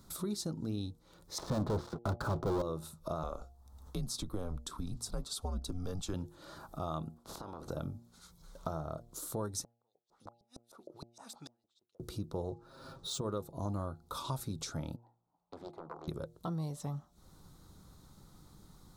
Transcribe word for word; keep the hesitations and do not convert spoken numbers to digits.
recently sent us a couple of uh, Instagram tweets, and I just wanted to mention um, some of them. Uh, for example, we have managed to get people sort of on our coffee train, if you can believe it. Amazing.